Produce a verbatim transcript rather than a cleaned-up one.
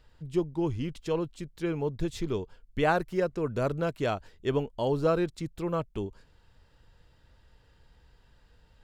উল্লেখযোগ্য হিট চলচ্চিত্রের মধ্যে ছিল ‘প্যার কিয়া তো ডরনা ক্যা’ এবং অওজারের চিত্রনাট্য